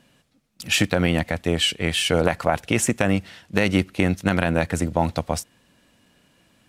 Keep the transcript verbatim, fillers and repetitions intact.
süteményeket és, és lekvárt készíteni, de egyébként nem rendelkezik banktapasztalattal.